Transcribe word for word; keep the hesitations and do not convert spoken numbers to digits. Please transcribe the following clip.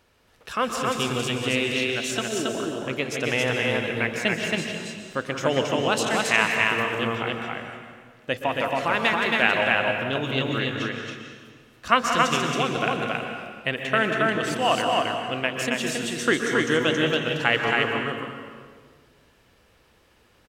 Constantine was engaged in a civil war against a man named Maxentius for control of the western half of the Roman Empire. They fought their climactic battle at the Milvian Bridge. Constantine won the battle, and it turned into a slaughter when Maxentius' troops were driven into the Tiber River.